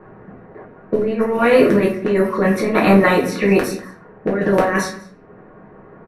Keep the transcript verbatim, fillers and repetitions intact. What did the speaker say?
Leroy, Lakeview, Clinton, and Ninth Streets were the last